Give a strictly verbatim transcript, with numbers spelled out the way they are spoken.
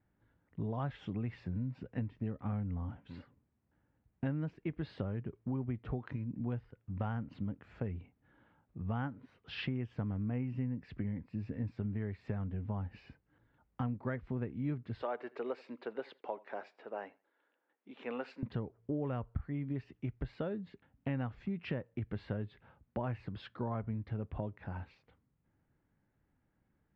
life's lessons into their own lives. In this episode, we'll be talking with Vance McPhee. Vance shares some amazing experiences and some very sound advice. I'm grateful that you've decided to listen to this podcast today. You can listen to all our previous episodes and our future episodes by subscribing to the podcast.